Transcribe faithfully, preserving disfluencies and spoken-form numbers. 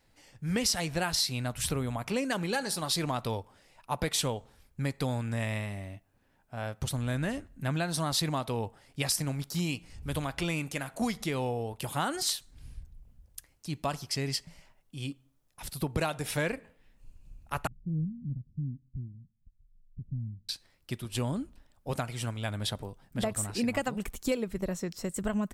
Μέσα η δράση να τους τρώει ο Μακλέιν, να μιλάνε στον ασύρματο απ' έξω με τον... Ε, ε, πώς τον λένε? Να μιλάνε στον ασύρματο οι αστυνομικοί με τον Μακλέιν και να ακούει και ο, και ο Hans. Και υπάρχει, ξέρεις, η, αυτό το Bradeffer και του Τζον, όταν αρχίζουν να μιλάνε μέσα από, μέσα από τον ασύρματο. Είναι καταπληκτική η αλληλεπίδρασή τους, έτσι, πραγματικά.